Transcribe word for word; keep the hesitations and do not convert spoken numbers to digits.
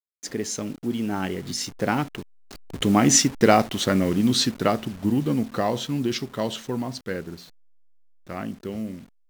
excreção urinária de citrato, quanto mais citrato sai na urina, o citrato gruda no cálcio e não deixa o cálcio formar as pedras. Tá? Então,